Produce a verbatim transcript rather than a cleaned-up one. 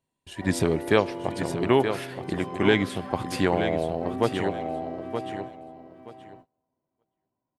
Je me suis dit, ça va le faire, je suis parti en vélo, et les collègues, ils sont partis en voiture.